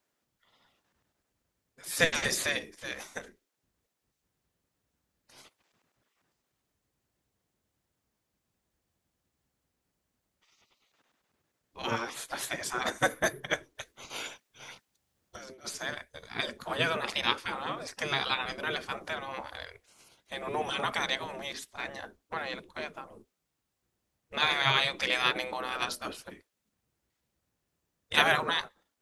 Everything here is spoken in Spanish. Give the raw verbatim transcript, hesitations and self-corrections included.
Sí, sí, sí. Uf, no sé, ¿sabes? Pues no sé, el cuello de una jirafa, ¿no? Es que la, la nariz de un elefante no, en, en un humano quedaría como muy extraña. Bueno, y el cuello también. No le veo ahí utilidad ninguna de las dos, sí. Y a ver, una,